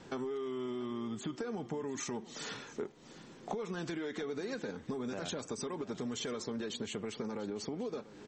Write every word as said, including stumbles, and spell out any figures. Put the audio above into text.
Цю тему порушу. Кожне інтерв'ю, яке ви даєте, ну ви не так часто це робите, тому ще раз вам вдячний, що прийшли на Радіо Свобода.